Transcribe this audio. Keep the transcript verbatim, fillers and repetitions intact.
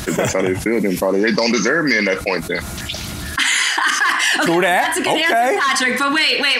If that's how they feel, then probably they don't deserve me in that point then. Okay, True that. That's a good okay. answer, Patrick. But wait, wait,